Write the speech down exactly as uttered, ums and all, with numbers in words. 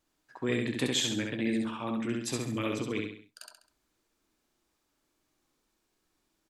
Quake detection mechanism hundreds of miles away.